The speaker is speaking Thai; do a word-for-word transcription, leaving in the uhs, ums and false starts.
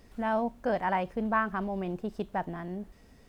แล้วเกิดอะไรขึ้นบ้างคะโมเมนต์ที่คิดแบบนั้น